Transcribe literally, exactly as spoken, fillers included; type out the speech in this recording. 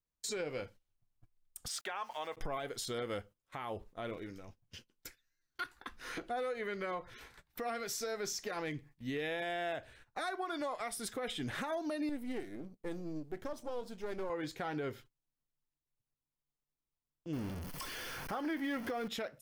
server. Scam on a private server. How? I don't even know. I don't even know. Private server scamming. Yeah. I want to know, ask this question. How many of you, in because Worlds of Draenor is kind of... Hmm. How many of you have gone and checked